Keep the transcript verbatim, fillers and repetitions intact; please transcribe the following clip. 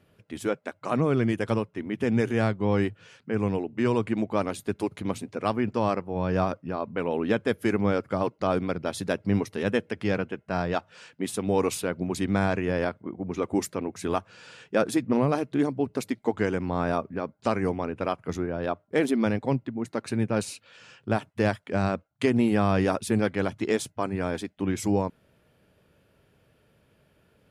syöttää kanoille, niitä katsottiin, miten ne reagoi. Meillä on ollut biologi mukana sitten tutkimassa niiden ravintoarvoa ja, ja meillä on ollut jätefirmoja, jotka auttaa ymmärtää sitä, että millaista jätettä kierrätetään ja missä muodossa ja kummoisia määriä ja kummoisilla kustannuksilla. Ja sitten me ollaan lähdetty ihan puhtaasti kokeilemaan ja, ja tarjoamaan niitä ratkaisuja. Ja ensimmäinen kontti muistaakseni taisi lähteä ää, Keniaan ja sen jälkeen lähti Espanjaan ja sitten tuli Suomi.